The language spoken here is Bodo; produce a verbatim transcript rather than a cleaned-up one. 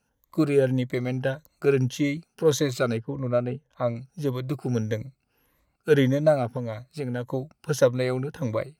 कुरियारनि पेमेन्टआ गोरोन्थियै प्रसेस जानायखौ नुनानै आं जोबोद दुखु मोनदों। ओरैनो नाङा-फाङा जेंनाखौ फोसाबनायावनो थांबाय।